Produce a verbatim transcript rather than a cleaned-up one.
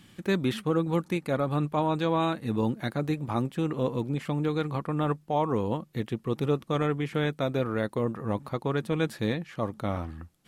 এতে বিস্ফোরক ভর্তি ক্যারাভান পাওয়া যাওয়া এবং একাধিক ভাঙচুর ও অগ্নিসংযোগের ঘটনার পরও এটি প্রতিরোধ করার বিষয়ে তাদের রেকর্ড রক্ষা করে চলেছে সরকার।